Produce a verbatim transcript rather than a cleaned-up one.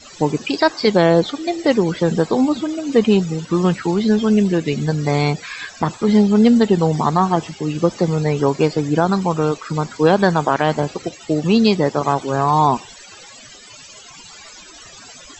거기 피자집에 손님들이 오시는데 너무 손님들이 뭐 물론 좋으신 손님들도 있는데 나쁘신 손님들이 너무 많아가지고 이것 때문에 여기에서 일하는 거를 그만둬야 되나 말아야 되나 꼭 고민이 되더라고요.